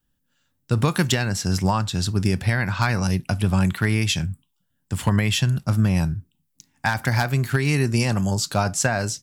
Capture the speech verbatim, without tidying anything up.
The book of Genesis launches with the apparent highlight of divine creation, the formation of man. After having created the animals, God says,